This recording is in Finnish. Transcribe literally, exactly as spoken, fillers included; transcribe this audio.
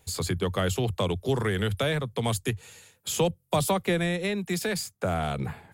sit, joka ei suhtaudu kurriin yhtä ehdottomasti, soppa sakenee entisestään.